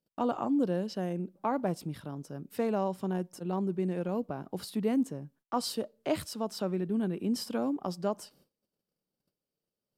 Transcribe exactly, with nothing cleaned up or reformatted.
Alle anderen zijn arbeidsmigranten, veelal vanuit landen binnen Europa of studenten. Als je echt wat zou willen doen aan de instroom, als dat